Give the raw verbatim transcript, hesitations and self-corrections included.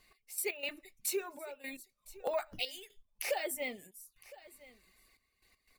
save two brothers or eight cousins. Cousins.